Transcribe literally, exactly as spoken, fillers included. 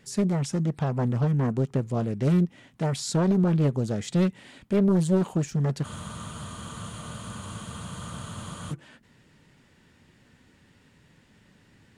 سه درصد پرونده‌های مربوط به والدین در سال مالی گذشته به موضوع خشونت